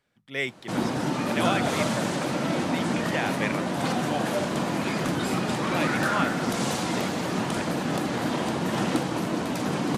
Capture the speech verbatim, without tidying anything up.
leikkimässä. Ne on aika innoissaan. Ei mitään verrattuna. Kaikki maailmassa.